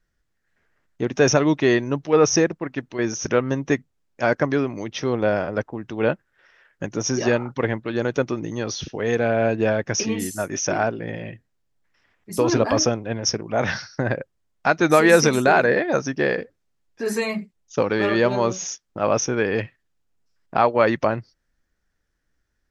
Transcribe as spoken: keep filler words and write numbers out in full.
Y ahorita es algo que no puedo hacer porque pues realmente ha cambiado mucho la, la cultura. Entonces ya, Ya, por ejemplo, ya no hay tantos niños fuera, ya casi es, nadie sí, sale, es todos se la verdad. pasan en el celular. Antes no Sí, había sí, celular, sí. ¿eh? Así que Sí, sí. Claro, claro. sobrevivíamos a base de agua y pan.